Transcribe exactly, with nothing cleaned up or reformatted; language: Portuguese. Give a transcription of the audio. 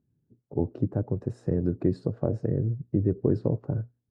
o que está acontecendo, o que eu estou fazendo e depois voltar.